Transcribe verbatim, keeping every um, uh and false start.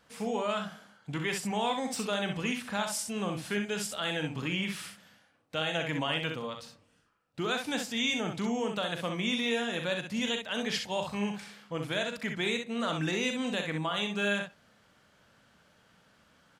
vor, du gehst morgen zu deinem Briefkasten und findest einen Brief deiner Gemeinde dort. Du öffnest ihn und du und deine Familie, ihr werdet direkt angesprochen und werdet gebeten, am Leben der Gemeinde